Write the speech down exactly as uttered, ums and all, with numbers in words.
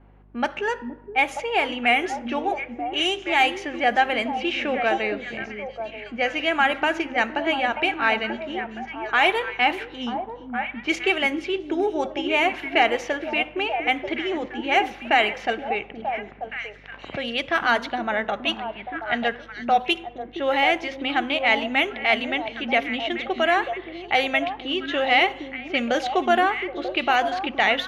मतलब ऐसे एलिमेंट्स जो एक या एक से ज़्यादा वैलेंसी शो कर रहे होते हैं। जैसे कि हमारे पास एग्जांपल है यहाँ पे आयरन की, आयरन एफ ई जिसकी वैलेंसी टू होती है फेरस सल्फेट में एंड थ्री होती है फेरिक सल्फेट में। तो ये था आज का हमारा टॉपिक एंड द टॉपिक जो है जिसमें हमने एलिमेंट एलिमेंट की डेफिनेशंस को पढ़ा, एलिमेंट की जो है सिंबल्स को पढ़ा, उसके बाद उसकी टाइप्स